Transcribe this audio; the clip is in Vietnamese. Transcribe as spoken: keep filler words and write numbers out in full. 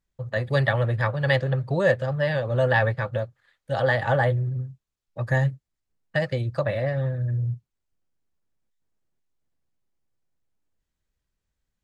Tại quan trọng là việc học. Năm nay tôi năm cuối rồi, tôi không thể nào lơ là việc học được. Tôi ở lại ở lại. Ok, thế thì có vẻ